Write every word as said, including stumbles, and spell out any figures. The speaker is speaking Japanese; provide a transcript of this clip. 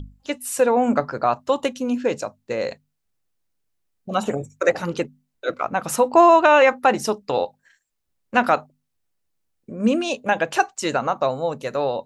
結する音楽が圧倒的に増えちゃって、話がそこで完結するか。なんかそこがやっぱりちょっと、なんか耳、なんかキャッチーだなとは思うけど、